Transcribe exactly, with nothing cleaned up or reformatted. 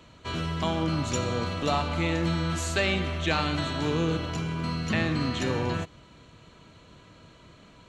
Owns a block in Saint John's Wood, and your